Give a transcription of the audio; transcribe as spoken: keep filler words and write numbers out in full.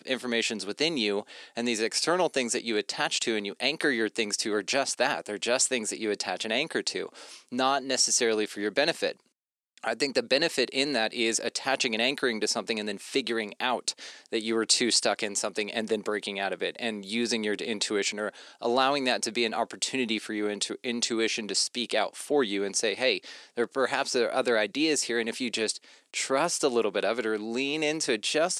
information's within you, and these external things that you attach to and you anchor your things to are just that. They're just things that you attach and anchor to, not necessarily for your benefit. I think the benefit in that is attaching and anchoring to something and then figuring out that you were too stuck in something and then breaking out of it and using your intuition, or allowing that to be an opportunity for you into intuition to speak out for you and say, hey, there perhaps there are other ideas here, and if you just trust a little bit of it or lean into it just